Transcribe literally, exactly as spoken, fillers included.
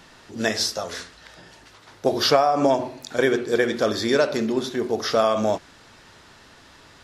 nestali. Pokušavamo revitalizirati industriju, pokušavamo